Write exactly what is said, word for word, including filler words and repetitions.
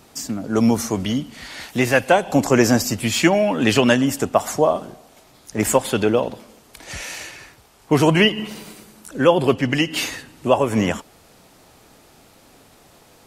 l'homophobie, les attaques contre les institutions, les journalistes parfois, les forces de l'ordre. Aujourd'hui, l'ordre public doit revenir.